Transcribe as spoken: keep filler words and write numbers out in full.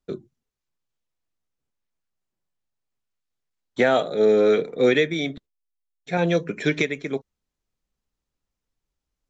Ya e, öyle bir imkan yoktu. Türkiye'deki